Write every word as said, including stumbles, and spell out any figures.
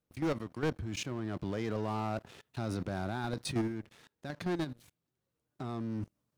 If you have a grip who's showing up late a lot, has a bad attitude, that kind of um,